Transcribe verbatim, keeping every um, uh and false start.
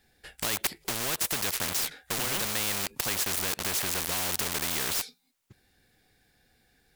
Like, what's the difference? Or what are the main places that this has evolved over the years?